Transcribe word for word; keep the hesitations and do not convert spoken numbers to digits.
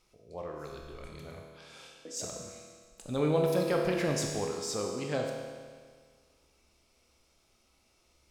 what are we really doing, you know? So, and then we want to thank our Patreon supporters. So we have